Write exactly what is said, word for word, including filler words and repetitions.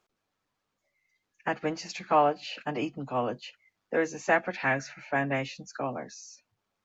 At Winchester College and Eton College there is a separate house for Foundation Scholars.